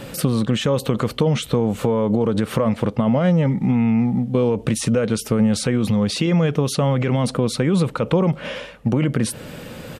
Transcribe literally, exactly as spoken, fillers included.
заключалась только в том, что в городе Франкфурт на Майне было председательствование союзного сейма этого самого Германского союза, в котором были представлены